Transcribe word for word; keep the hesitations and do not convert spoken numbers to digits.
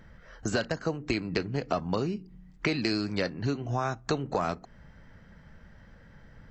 Giờ ta không tìm được nơi ở mới, cây lừ nhận hương hoa công quả